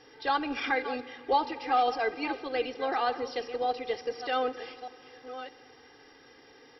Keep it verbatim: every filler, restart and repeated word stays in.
John McMartin, Walter Charles, our beautiful ladies, Laura Osnes, Jessica Walter, Jessica Stone.